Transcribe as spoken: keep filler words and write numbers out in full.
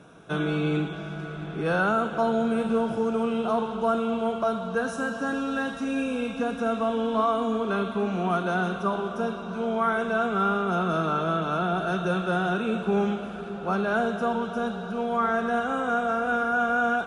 آمين. يا قوم ادخلوا الأرض المقدسة التي كتب الله لكم ولا ترتدوا على أدباركم ولا ترتدوا على